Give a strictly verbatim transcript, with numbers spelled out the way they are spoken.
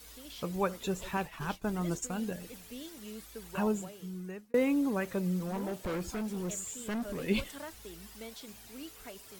of what just had happened on the Sunday. I was living like a normal person who was simply